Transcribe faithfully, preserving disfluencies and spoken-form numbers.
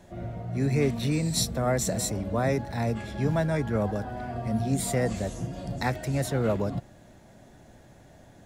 Yuhye Jin stars as a wide-eyed humanoid robot, and he said that acting as a robot